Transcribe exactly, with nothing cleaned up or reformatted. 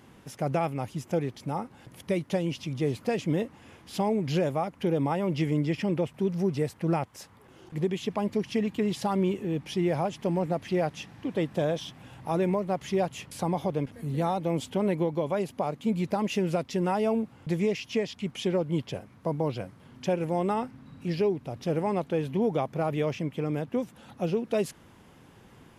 dawna, historyczna. W tej części, gdzie jesteśmy, są drzewa, które mają dziewięćdziesiąt do stu dwudziestu lat. Gdybyście Państwo chcieli kiedyś sami przyjechać, to można przyjechać tutaj też, ale można przyjechać samochodem. Jadąc w stronę Głogowa jest parking i tam się zaczynają dwie ścieżki przyrodnicze po morze. Czerwona i żółta. Czerwona to jest długa, prawie osiem kilometrów, a żółta jest